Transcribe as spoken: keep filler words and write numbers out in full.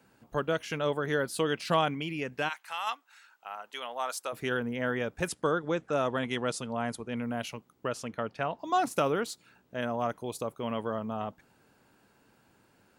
production over here at Sorgatron Media dot com. Uh, doing a lot of stuff here in the area of Pittsburgh with the uh, Renegade Wrestling Alliance, with International Wrestling Cartel, amongst others, and a lot of cool stuff going over on uh,